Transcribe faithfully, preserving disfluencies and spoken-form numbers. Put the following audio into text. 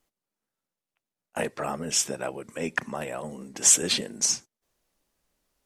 I promised that I would make my own decisions.